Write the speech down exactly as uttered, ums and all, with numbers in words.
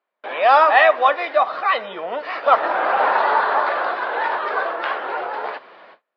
你呀？哎，我这叫汉勇。